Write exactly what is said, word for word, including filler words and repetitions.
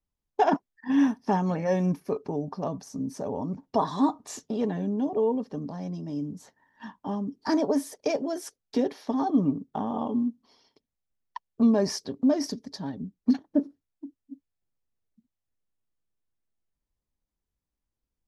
family-owned football clubs and so on, but, you know, not all of them by any means. Um, and it was it was good fun, um, most most of the time.